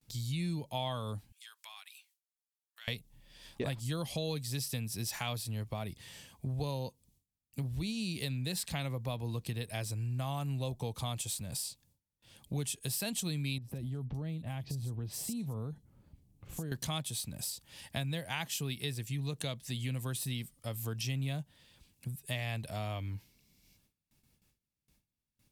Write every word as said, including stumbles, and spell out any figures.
you are your body, right? Yeah. Like your whole existence is housed in your body. Well, we in this kind of a bubble look at it as a non-local consciousness, which essentially means that your brain acts as a receiver for your consciousness. And there actually is, if you look up the University of Virginia and um,